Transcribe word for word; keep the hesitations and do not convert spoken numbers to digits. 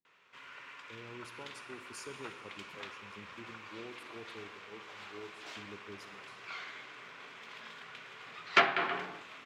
They are responsible for several publications, including Ward's Auto World and Ward's Dealer Business.